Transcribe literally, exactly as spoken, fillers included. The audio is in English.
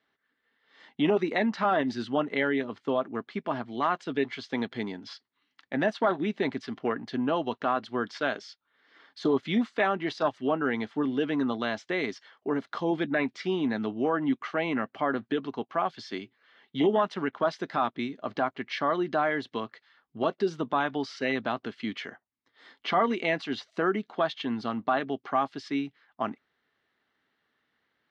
You know, the end times is one area of thought where people have lots of interesting opinions. And that's why we think it's important to know what God's Word says. So if you found yourself wondering if we're living in the last days, or if COVID nineteen and the war in Ukraine are part of biblical prophecy, you'll want to request a copy of Doctor Charlie Dyer's book, What Does the Bible Say About the Future? Charlie answers thirty questions on Bible prophecy, on